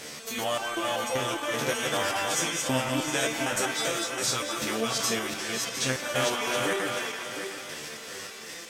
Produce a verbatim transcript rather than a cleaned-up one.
You want to check out